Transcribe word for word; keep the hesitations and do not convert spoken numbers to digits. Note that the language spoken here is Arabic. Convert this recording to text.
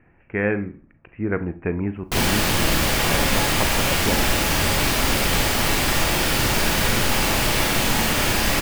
أشكال كتيرة من التمييز والتمييز